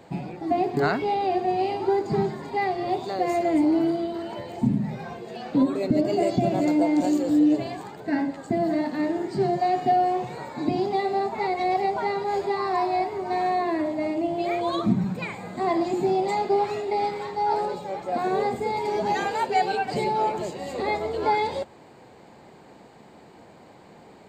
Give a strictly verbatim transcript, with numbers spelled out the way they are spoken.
మూడు గంటలకి కత్తుల అంచులతో దినము కనరకము గాయన్నాళ్ళని అలిసిన గుండెల్లో ఆశలు వెలిగించు